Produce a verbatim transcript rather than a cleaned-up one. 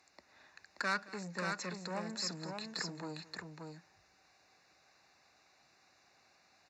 Как издать ртом звуки трубы.